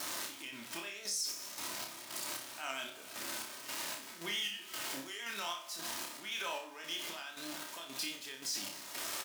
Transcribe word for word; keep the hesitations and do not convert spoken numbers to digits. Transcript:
in place, and we we're not we'd already planned contingency.